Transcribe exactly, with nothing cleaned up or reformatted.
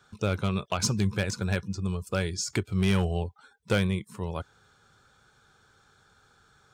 they're gonna like something bad's gonna happen to them if they skip a meal or don't eat for like